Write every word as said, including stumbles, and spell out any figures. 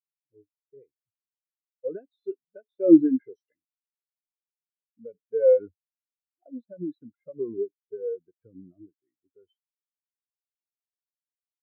Okay. Well, that's that sounds interesting, but uh, I was having some trouble with uh, the terminology because